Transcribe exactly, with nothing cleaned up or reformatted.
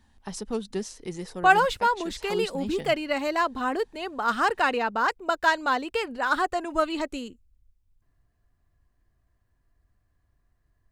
પડોશમાં મુશ્કેલી ઊભી કરી રહેલા ભાડૂતને બહાર કાઢ્યા બાદ મકાન માલિકે રાહત અનુભવી હતી.